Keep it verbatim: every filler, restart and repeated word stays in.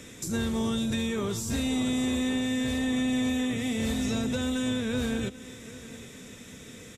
نموندی و سیر زدن